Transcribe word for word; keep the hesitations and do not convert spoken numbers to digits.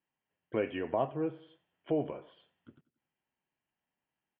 Plagiobatrus fulvus.